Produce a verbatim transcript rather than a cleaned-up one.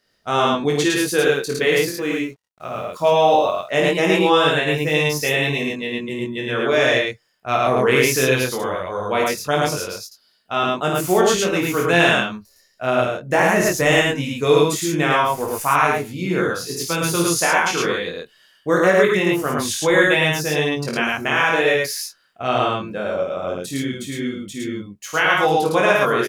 um, which is to, to basically uh, call any anyone and anything standing in, in, in, in their way uh, a racist or, or a white supremacist. Um, unfortunately for them, uh, that has been the go-to now for five years. It's been so saturated, where everything from square dancing to mathematics, um, uh, to to to travel to whatever,